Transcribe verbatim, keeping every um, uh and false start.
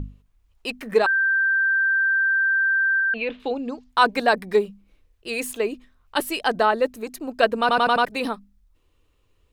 ਇੱਕ ਗ੍ਰਾਹਕ ਦੇ ਈਅਰਫੋਨ ਨੂੰ ਅੱਗ ਲੱਗ ਗਈ, ਇਸ ਲਈ ਅਸੀਂ ਅਦਾਲਤ ਵਿੱਚ ਮੁਕੱਦਮਾ ਮੰਗਦੇ ਹਾਂ।